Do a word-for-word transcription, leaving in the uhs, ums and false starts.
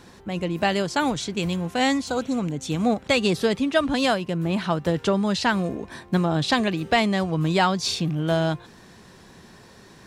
每个礼拜六上午十点零五分收听我们的节目，带给所有听众朋友一个美好的周末上午。那么上个礼拜呢，我们邀请了